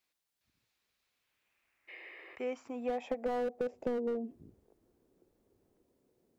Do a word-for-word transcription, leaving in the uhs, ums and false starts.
песня я шагаю по столу